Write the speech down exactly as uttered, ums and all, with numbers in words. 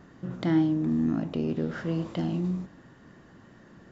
time, what do you do free time?